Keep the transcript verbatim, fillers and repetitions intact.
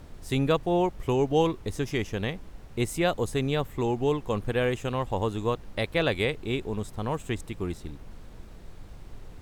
Singapore floorball এছ'চিয়েশ্যনে এছিয়া-অচেনিয়া floorball কনফেডাৰেশ্যনৰ সহযোগত একেলগে এই অনুষ্ঠানৰ সৃষ্টি কৰিছিল।